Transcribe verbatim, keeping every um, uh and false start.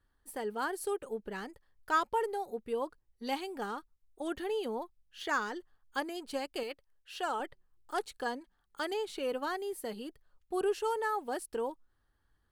salwar suit ઉપરાંત, કાપડનો ઉપયોગ લહેંગા, ઓઢણીઓ, શાલ અને જેકેટ, શર્ટ, અચકન અને શેરવાની સહિત પુરુષોના વસ્ત્રો